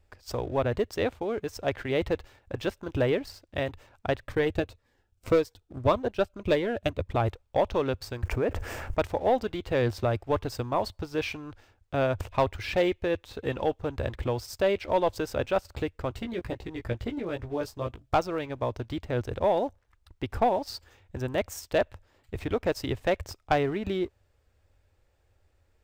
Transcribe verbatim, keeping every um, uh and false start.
So what I did therefore is I created adjustment layers, and I created first one adjustment layer and applied auto lip sync to it, but for all the details like what is a mouse position, uh, how to shape it in opened and closed stage, all of this I just click continue, continue, continue, and was not buzzering about the details at all, because in the next step, if you look at the effects, I really